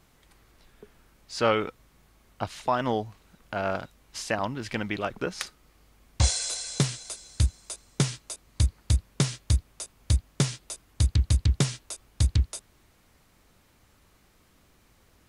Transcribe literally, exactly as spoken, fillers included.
So a final uh, sound is going to be like this.